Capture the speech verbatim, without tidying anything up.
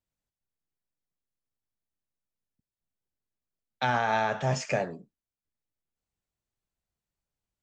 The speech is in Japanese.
ああ、確かに。